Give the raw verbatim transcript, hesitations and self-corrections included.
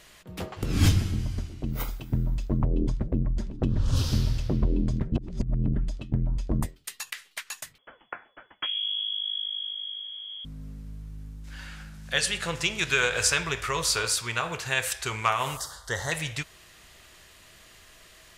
As we continue the assembly process, we now would have to mount the heavy duty